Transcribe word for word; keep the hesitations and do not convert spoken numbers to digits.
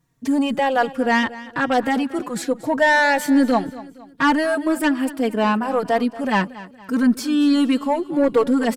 धोनि दालालफोरा आबादारिफोरखौ सोबख'गासिनो दं आरो मोजां हास्थायग्रा भारतारिफोरा गोरोन्थियै बेखौ मदद होगासिनो।